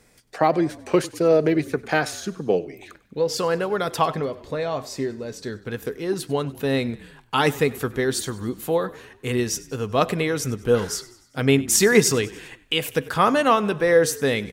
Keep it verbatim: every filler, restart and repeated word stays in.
probably pushed to maybe to past Super Bowl week. Well, so I know we're not talking about playoffs here, Lester, but if there is one thing I think for Bears to root for, it is the Buccaneers and the Bills. I mean, seriously, if the comment on the Bears thing